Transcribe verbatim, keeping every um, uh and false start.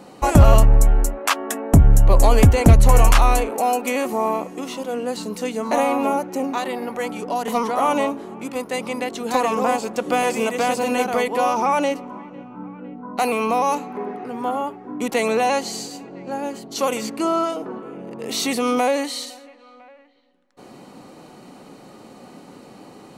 Up. But only thing I told him, I won't give up. You should've listened to your mom. It ain't nothing. I didn't bring you all this I'm drama. Running. You been thinking that you had a lose. With the bands and the bands and they break a hundred. I need more. Need more. You think less? Less. Shorty's good. She's a mess.